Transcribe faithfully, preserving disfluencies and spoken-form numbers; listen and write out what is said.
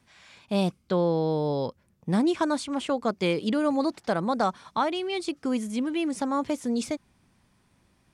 えー、っと何話しましょうかっていろいろ戻ってたら、まだアイリーミュージック with ジムビームサマーフェスにせん